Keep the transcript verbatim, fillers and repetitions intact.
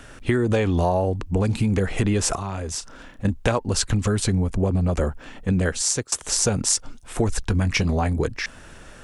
Here they lolled, blinking their hideous eyes, and doubtless conversing with one another in their sixth sense, fourth dimension language.